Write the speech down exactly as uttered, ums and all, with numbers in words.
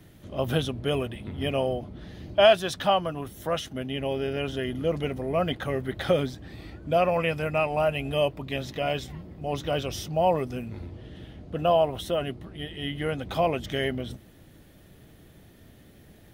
of his ability. You know, as is common with freshmen, you know, there's a little bit of a learning curve because not only are they not lining up against guys, most guys are smaller than, but now all of a sudden you're in the college game. Is